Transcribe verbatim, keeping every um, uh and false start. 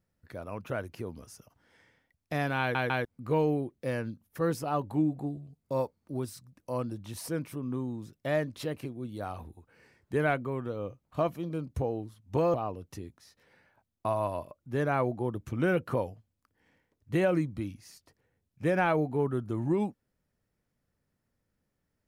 Okay, I don't try to kill myself. And I, I go and first I'll Google up what's on the Central News and check it with Yahoo. Then I go to Huffington Post, Buzz Politics. Uh, then I will go to Politico, Daily Beast. Then I will go to The Root